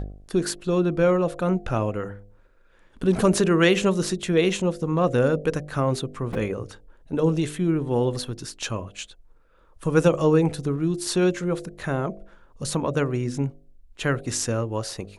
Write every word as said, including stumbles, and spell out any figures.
to explode a barrel of gunpowder. But in consideration of the situation of the mother, better counsel prevailed, and only a few revolvers were discharged. For whether owing to the rude surgery of the camp or some other reason, Cherokee Sal was sinking